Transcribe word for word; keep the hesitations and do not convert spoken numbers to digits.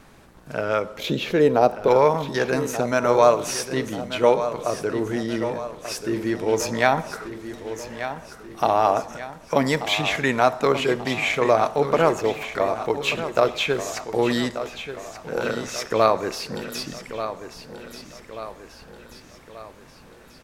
přišli na to, jeden se jmenoval Stevie Job a druhý Stevie Wozniak. A oni přišli na to, že by šla obrazovka počítače spojit s klávesnicí.